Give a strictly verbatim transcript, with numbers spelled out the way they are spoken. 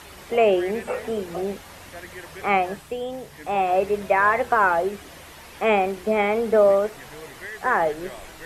plain skin and seen had dark eyes, and then those eyes